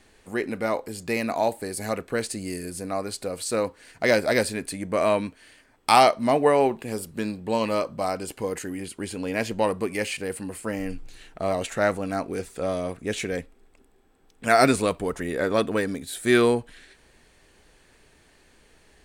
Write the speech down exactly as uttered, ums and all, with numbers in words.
written about his day in the office and how depressed he is and all this stuff. So I got I got to send it to you. But um, I my world has been blown up by this poetry recently. And I actually bought a book yesterday from a friend uh, I was traveling out with uh, yesterday. And I just love poetry. I love the way it makes you feel.